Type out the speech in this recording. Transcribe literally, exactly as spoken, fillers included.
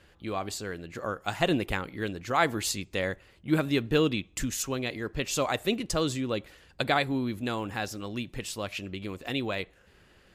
You obviously are in the or ahead in the count. You're in the driver's seat there. You have the ability to swing at your pitch. So I think it tells you, like, a guy who we've known has an elite pitch selection to begin with anyway.